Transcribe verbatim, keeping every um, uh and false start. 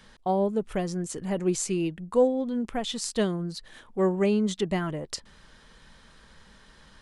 All the presents it had received, gold and precious stones, were ranged about it.